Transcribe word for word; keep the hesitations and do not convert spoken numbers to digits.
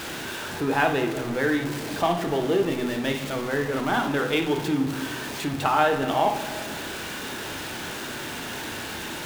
who have a, a very comfortable living and they make a very good amount, and they're able to, to tithe and offer.